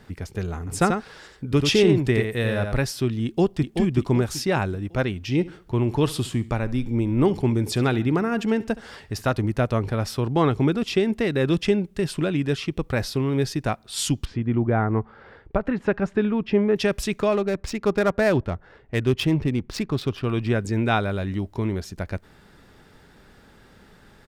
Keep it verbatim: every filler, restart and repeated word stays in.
di Castellanza, docente eh, presso gli Hautes Études Commerciales di Parigi, con un corso sui paradigmi non convenzionali di management. È stato invitato anche alla Sorbona come docente ed è docente sulla leadership presso l'Università SUPSI di Lugano. Patrizia Castellucci invece è psicologa e psicoterapeuta, è docente di psicosociologia aziendale alla L U C, Università Cattolica.